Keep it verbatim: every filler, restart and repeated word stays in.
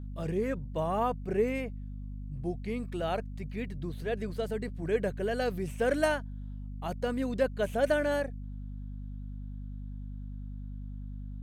अरे बापरे! Booking clerk ticket दुसऱ्या दिवसासाठी पुढे ढकलायला विसरला. आता मी उद्या कसा जाणार?